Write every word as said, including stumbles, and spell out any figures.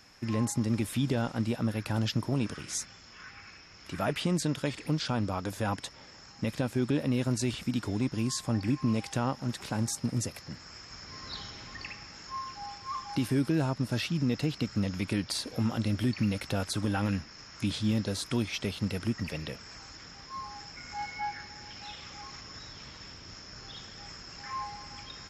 glänzenden Gefieder an die amerikanischen Kolibris. Die Weibchen sind recht unscheinbar gefärbt. Nektarvögel ernähren sich wie die Kolibris von Blütennektar und kleinsten Insekten. Die Vögel haben verschiedene Techniken entwickelt, um an den Blütennektar zu gelangen, wie hier das Durchstechen der Blütenwände.